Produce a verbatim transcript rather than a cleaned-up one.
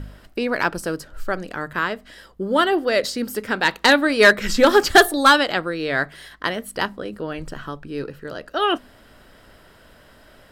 favorite episodes from the archive, one of which seems to come back every year because you all just love it every year. And it's definitely going to help you if you're like, oh,